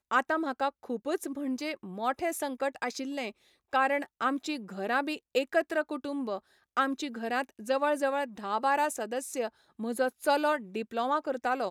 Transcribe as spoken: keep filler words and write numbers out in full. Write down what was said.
आतां म्हाका खुबच म्हणजे मोठें संकट आशिल्लें कारण आमचीं घरां बी एकत्र कुटूंब आमची घरांत जवळ जवळ धा बारा सदस्य म्हजो चलो डिप्लोमा करतालो